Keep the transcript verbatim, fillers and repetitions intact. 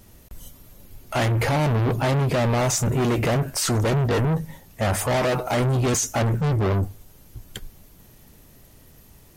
Ein Kanu einigermaßen elegant zu wenden, erfordert einiges an Übung.